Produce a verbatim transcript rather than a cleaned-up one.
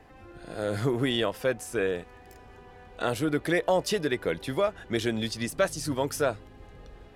Euh, oui, en fait, c'est un jeu de clés entier de l'école, tu vois, mais je ne l'utilise pas si souvent que ça.